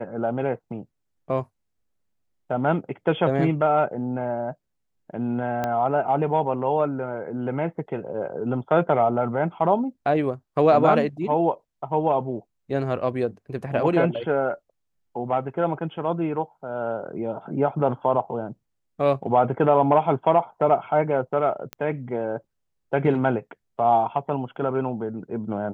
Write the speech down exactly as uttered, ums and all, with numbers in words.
الأميرة ياسمين. اه تمام. اكتشف تمام. مين بقى ان ان علي علي بابا اللي هو اللي, اللي ماسك ال- اللي مسيطر على أربعين حرامي. ايوه هو ابو علاء تمام. الدين. هو هو ابوه. يا نهار ابيض، انت وما بتحرقهولي ولا كانش ايه؟ وبعد كده ما كانش راضي يروح آه، يح- يحضر فرحه يعني. اه. وبعد كده لما راح الفرح سرق حاجة، سرق تاج آه، تاج مم. الملك، فحصل مشكلة بينه وبين ابنه يعني.